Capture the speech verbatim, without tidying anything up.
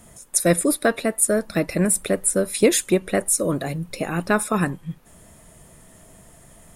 Zwei Fußballplätze, drei Tennisplätze, vier Spielplätze und ein Theater vorhanden.